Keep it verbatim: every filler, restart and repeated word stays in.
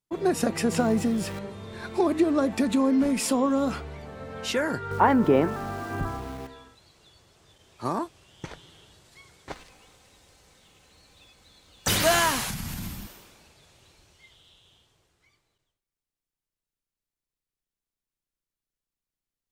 Fitness exercises. Would you like to join me, Sora? Sure. I'm game. Huh? Ah!